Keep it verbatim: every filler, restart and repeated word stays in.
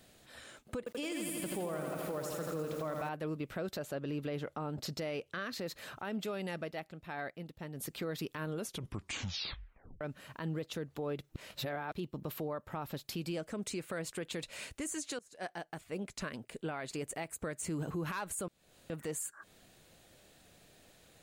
But is the forum a force for good or bad? There will be protests, I believe, later on today at it. I'm joined now by Declan Power, independent security analyst, and Richard Boyd, People Before Profit T D. I'll come to you first, Richard. This is just a, a think tank, largely. It's experts who who have some of this